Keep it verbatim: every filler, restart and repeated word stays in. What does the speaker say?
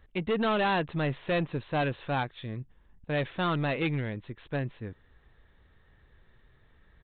It did not add to my sense of satisfaction that I found my ignorance expensive.